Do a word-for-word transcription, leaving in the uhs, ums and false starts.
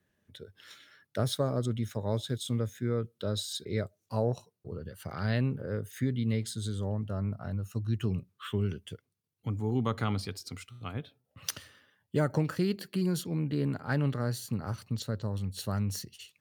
Das war also die Voraussetzung dafür, dass er auch oder der Verein äh, für die nächste Saison dann eine Vergütung schuldete. Und worüber kam es jetzt zum Streit? Ja, konkret ging es um den einunddreißigsten achten zweitausendzwanzig.